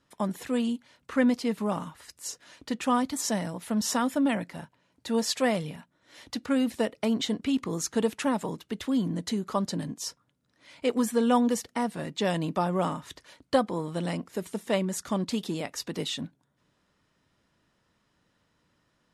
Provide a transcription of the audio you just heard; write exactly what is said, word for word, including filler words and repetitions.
on three primitive rafts to try to sail from South America to Australia to prove that ancient peoples could have travelled between the two continents. It was the longest ever journey by raft, double the length of the famous Kon-Tiki expedition.